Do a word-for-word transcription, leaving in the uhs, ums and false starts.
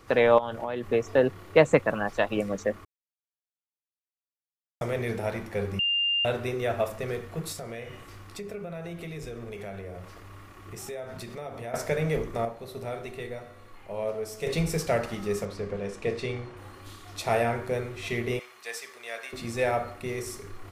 Crayon, oil pastel, कैसे करना चाहिए मुझे? समय निर्धारित कर दी, हर दिन या हफ्ते में कुछ समय चित्र बनाने के लिए ज़रूर निकालिए आप। इससे आप जितना अभ्यास करेंगे उतना आपको सुधार दिखेगा। और स्केचिंग से स्टार्ट कीजिए। सबसे पहले स्केचिंग, छायांकन, शेडिंग जैसी बुनियादी चीज़ें आपके